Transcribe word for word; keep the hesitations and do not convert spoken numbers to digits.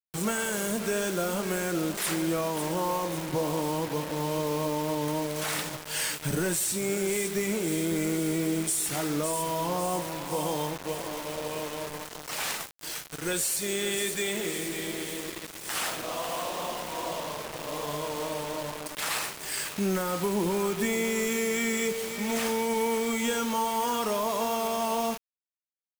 من دلم التیام بابا رسیدی سلام بابا رسیدی سلام بابا نبودی موی ما را